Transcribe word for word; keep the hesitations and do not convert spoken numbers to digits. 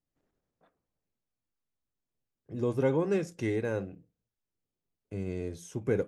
Los dragones que eran eh, súper